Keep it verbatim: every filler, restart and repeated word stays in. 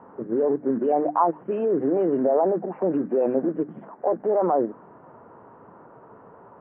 kuziya kuti ndiani, asi zvinezvi ndava nekufungidzira nekuti opera mazuva